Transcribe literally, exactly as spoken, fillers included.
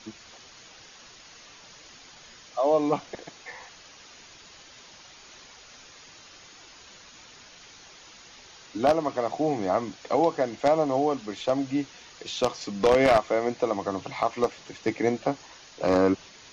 اه والله. لا لما كان اخوهم يا عم، هو كان فعلا هو البرشامجي الشخص الضايع، فاهم انت لما كانوا في الحفله، في تفتكر انت؟ آه،